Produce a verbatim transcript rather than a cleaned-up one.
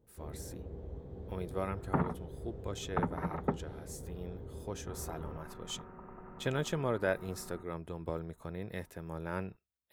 فارسی. امیدوارم که حالتون خوب باشه و هر کجا هستین خوش و سلامت باشین. چنانچه ما رو در اینستاگرام دنبال میکنین احتمالاً